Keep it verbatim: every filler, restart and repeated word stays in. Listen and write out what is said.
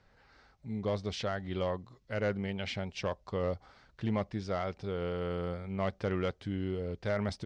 gazdaságilag eredményesen csak klimatizált, nagy területű termesztő